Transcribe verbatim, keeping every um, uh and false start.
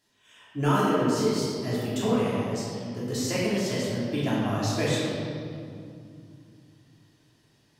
Neither insists, as Victoria has, that the second assessment be done by a specialist.